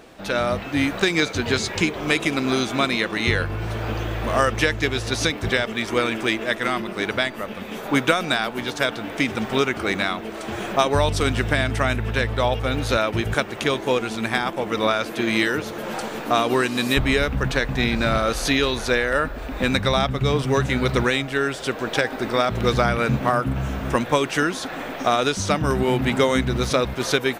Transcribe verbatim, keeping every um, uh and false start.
Uh, the thing is to just keep making them lose money every year. Our objective is to sink the Japanese whaling fleet economically, to bankrupt them. We've done that, we just have to defeat them politically now. Uh, we're also in Japan trying to protect dolphins. Uh, we've cut the kill quotas in half over the last two years. Uh, we're in Namibia protecting uh, seals there. In the Galapagos, working with the rangers to protect the Galapagos Island Park from poachers. Uh, this summer we'll be going to the South Pacific